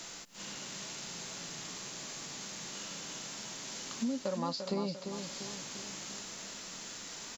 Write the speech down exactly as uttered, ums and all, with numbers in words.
мы тормозты.